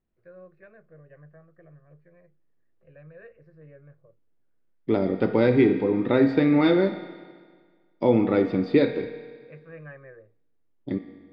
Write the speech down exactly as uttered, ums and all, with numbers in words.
Estas dos opciones, pero ya me está dando que la mejor opción es el A M D, ese sería el mejor. Claro, te puedes ir por un Ryzen nueve o un Ryzen siete. Eso es en A M D. En